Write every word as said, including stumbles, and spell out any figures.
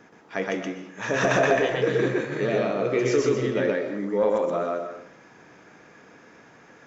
hiking. Yeah, okay, so maybe like we go out for lunch.